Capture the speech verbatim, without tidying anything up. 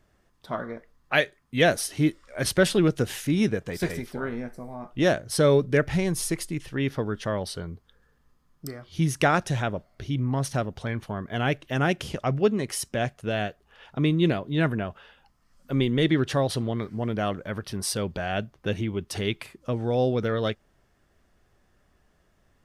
target. I yes, he especially with the fee that they pay. sixty-three, that's a lot. Yeah, so they're paying sixty-three for Richarlison. Yeah, he's got to have a he must have a plan for him, and I and I I wouldn't expect that. I mean, you know, you never know. I mean, maybe Richarlison wanted wanted out of Everton so bad that he would take a role where they were like,